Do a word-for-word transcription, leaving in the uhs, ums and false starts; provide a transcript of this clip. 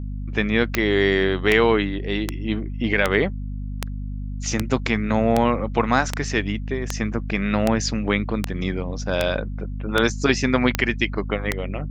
contenido que veo y, y, y- y grabé, siento que no, por más que se edite, siento que no es un buen contenido. O sea, t- tal vez estoy siendo muy crítico conmigo, ¿no?